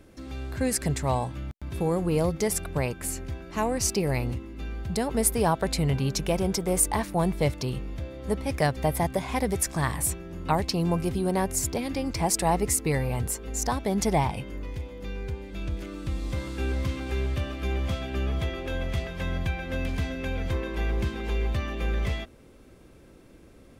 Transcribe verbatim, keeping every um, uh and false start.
cruise control, four-wheel disc brakes, power steering. Don't miss the opportunity to get into this F one fifty, the pickup that's at the head of its class. Our team will give you an outstanding test drive experience. Stop in today.